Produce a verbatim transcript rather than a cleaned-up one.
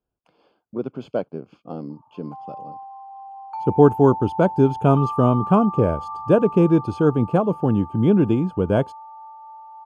With a Perspective, I'm Jim McClellan. Support for Perspectives comes from Comcast, dedicated to serving California communities with access